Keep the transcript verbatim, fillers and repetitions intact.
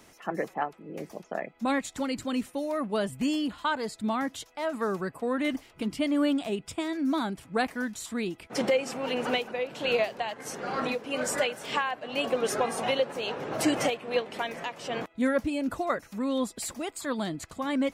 hundred thousand years or so. March twenty twenty-four was the hottest March ever recorded, continuing a ten-month record streak. Today's rulings make very clear that the European states have a legal responsibility to take real climate action. European Court rules Switzerland's climate